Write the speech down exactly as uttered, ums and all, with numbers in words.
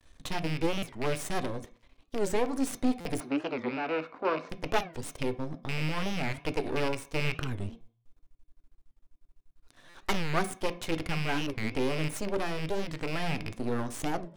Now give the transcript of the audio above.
Having days were settled, he was able to speak of his visit as a matter of course at the breakfast table on the morning after the Earl's dinner party. "I must get you to come round with me, Dale, and see what I am doing to the land," the Earl said.